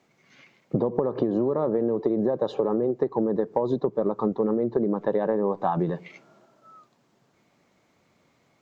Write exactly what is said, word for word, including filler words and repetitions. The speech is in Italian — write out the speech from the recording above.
Dopo la chiusura venne utilizzata solamente come deposito per l'accantonamento di materiale rotabile.